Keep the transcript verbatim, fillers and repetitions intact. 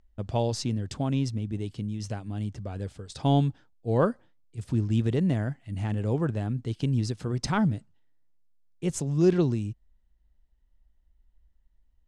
a policy in their twenties, maybe they can use that money to buy their first home. Or if we leave it in there and hand it over to them, they can use it for retirement. It's literally